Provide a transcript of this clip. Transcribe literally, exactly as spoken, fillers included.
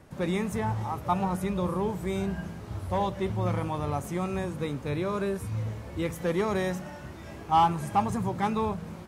Experiencia, estamos haciendo roofing, todo tipo de remodelaciones de interiores y exteriores. Ah, nos estamos enfocando